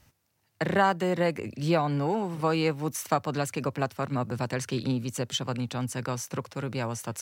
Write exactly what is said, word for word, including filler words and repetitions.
Rady Regionu Województwa Podlaskiego Platformy Obywatelskiej i wiceprzewodniczącego struktury białostockiej.